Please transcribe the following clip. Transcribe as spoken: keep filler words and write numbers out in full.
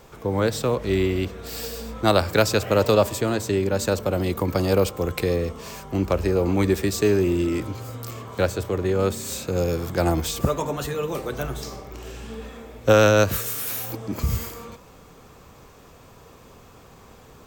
como eso. Y nada, gracias para todas las aficiones y gracias para mis compañeros porque un partido muy difícil y gracias por Dios eh, ganamos. Rocco, ¿cómo ha sido el gol? Cuéntanos. Uh,